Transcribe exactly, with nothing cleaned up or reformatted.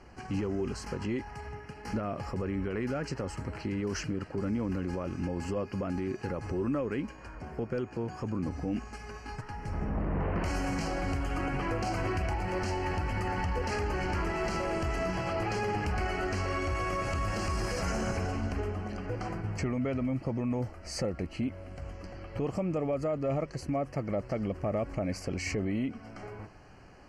یولس بجې دا خبري غړې دا چې تاسو پکې یو شمیر کورنۍ او نړیوال موضوعات باندې راپورونه اورئ او په په خبرونو کوم چړومبه د مهم خبرونو سرټکی تورخم دروازه د هر قسمه تګ را تګ لپاره پرانستل شوی